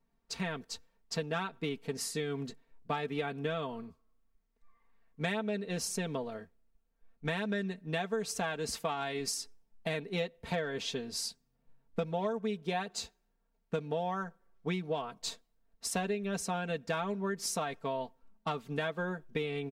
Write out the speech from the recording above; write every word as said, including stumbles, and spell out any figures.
tempt to not be consumed by the unknown. Mammon is similar. Mammon never satisfies, and it perishes. The more we get, the more we want, setting us on a downward cycle of never being